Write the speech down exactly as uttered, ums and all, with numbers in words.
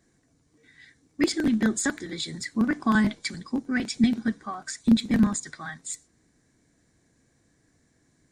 Recently built subdivisions were required to incorporate neighborhood parks into their master plans.